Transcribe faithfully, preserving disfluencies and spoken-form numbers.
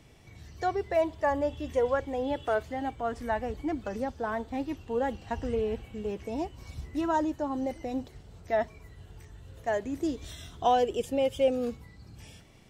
तो भी पेंट करने की ज़रूरत नहीं है। पोर्सिलेन और पोर्सिला का इतने बढ़िया प्लांट हैं कि पूरा ढक ले लेते हैं। ये वाली तो हमने पेंट कर कर दी थी और इसमें से